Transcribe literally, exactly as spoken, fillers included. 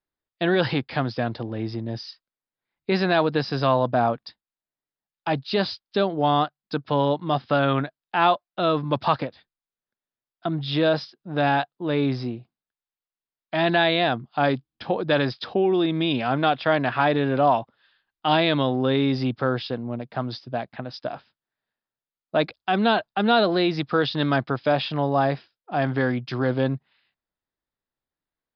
And really, it comes down to laziness. Isn't that what this is all about? I just don't want to pull my phone out of my pocket. I'm just that lazy. And I am. I to- that is totally me. I'm not trying to hide it at all. I am a lazy person when it comes to that kind of stuff. Like, I'm not I'm not a lazy person in my professional life. I'm very driven.